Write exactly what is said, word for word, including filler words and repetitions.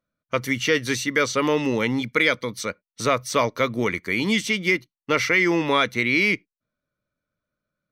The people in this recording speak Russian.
отвечать за себя самому, а не прятаться за отца-алкоголика, и не сидеть на шее у матери, и...